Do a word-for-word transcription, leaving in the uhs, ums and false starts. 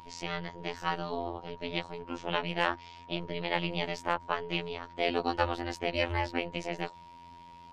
se han dejado el pellejo, incluso la vida, en primera línea de esta pandemia. Te lo contamos en este viernes veintiséis de junio.